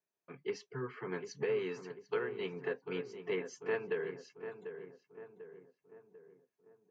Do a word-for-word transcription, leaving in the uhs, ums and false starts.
is performance-based learning that meets state standards.